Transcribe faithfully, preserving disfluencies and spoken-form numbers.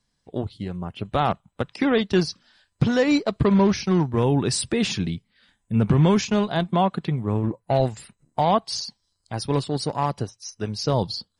or hear much about. But curators play a promotional role, especially in the promotional and marketing role of arts, as well as also artists themselves.